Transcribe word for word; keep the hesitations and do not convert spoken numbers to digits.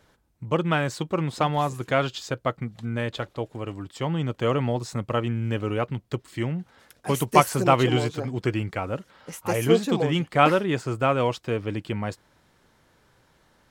Birdman е супер, но само аз да кажа, че все пак не е чак толкова революционно и на теория може да се направи невероятно тъп филм, който пак създава илюзията от един кадър. А илюзията от един кадър я създаде още великия майстор